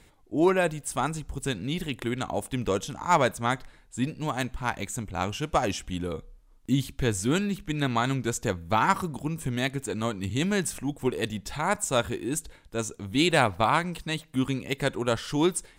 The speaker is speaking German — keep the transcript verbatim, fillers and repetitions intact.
oder die zwanzig Prozent Niedriglöhne auf dem deutschen Arbeitsmarkt sind nur ein paar exemplarische Beispiele. Ich persönlich bin der Meinung, dass der wahre Grund für Merkels erneuten Himmelsflug wohl eher die Tatsache ist, dass weder Wagenknecht, Göring-Eckardt oder Schulz